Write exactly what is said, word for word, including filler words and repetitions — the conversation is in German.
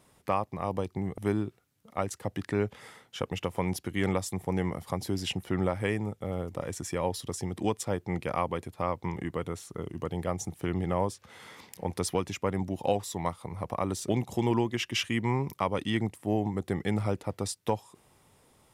Daten arbeiten will als Kapitel. Ich habe mich davon inspirieren lassen von dem französischen Film La Haine. Äh, da ist es ja auch so, dass sie mit Uhrzeiten gearbeitet haben über, das, äh, über den ganzen Film hinaus. Und das wollte ich bei dem Buch auch so machen. Habe alles unchronologisch geschrieben, aber irgendwo mit dem Inhalt hat das doch